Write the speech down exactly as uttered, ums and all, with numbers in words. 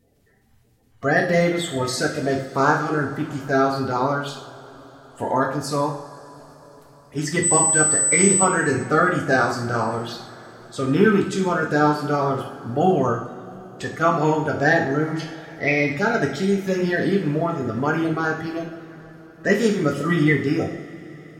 Brad Davis was set to make five hundred fifty thousand dollars for Arkansas. He's get bumped up to eight hundred thirty thousand dollars, so nearly two hundred thousand dollars more to come home to Baton Rouge. And kind of the key thing here, even more than the money in my opinion, they gave him a three-year deal.